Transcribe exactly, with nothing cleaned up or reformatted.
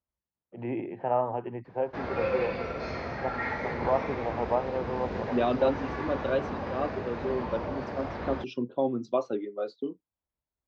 In die keine Ahnung, halt in die Türkei fliege oder für nach nach Kroatien oder nach Albanien oder so was, dann mache Ja, ich und dann das. sind es immer dreißig Grad oder so und bei fünfundzwanzig kannst du schon kaum ins Wasser gehen, weißt du?